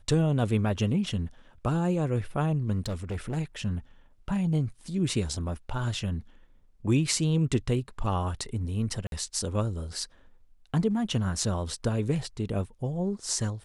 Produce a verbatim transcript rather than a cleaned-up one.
turn of imagination, by a refinement of reflection, by an enthusiasm of passion, we seem to take part in the interests of others, and imagine ourselves divested of all self